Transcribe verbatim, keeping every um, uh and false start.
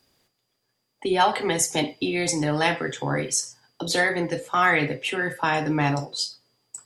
The alchemists spent years in their laboratories, observing the fire that purified the metals.